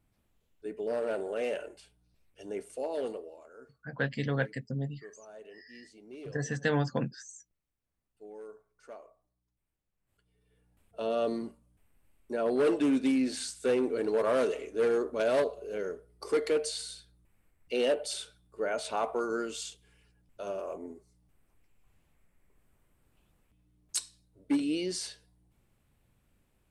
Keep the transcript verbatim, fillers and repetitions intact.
They belong on land and they fall in the water. A cualquier lugar que tú me digas. Provide an easy meal. Entonces estemos juntos. For trout. Um, now, when do these things, and what are they? They're, well, they're crickets, ants, grasshoppers, um, bees,